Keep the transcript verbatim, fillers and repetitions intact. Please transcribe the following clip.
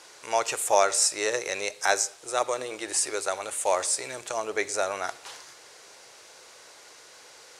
ما که فارسیه، یعنی از زبان انگلیسی به زبان فارسی این امتحان رو بگذرونن.